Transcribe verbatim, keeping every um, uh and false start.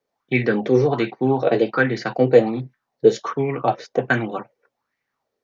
Il donne toujours des cours à l'école de sa compagnie, The School of Steppenwolf.